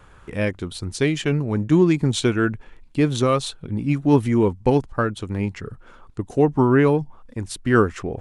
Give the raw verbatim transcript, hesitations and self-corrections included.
The act of sensation, when duly considered, gives us an equal view of both parts of nature, the corporeal and spiritual.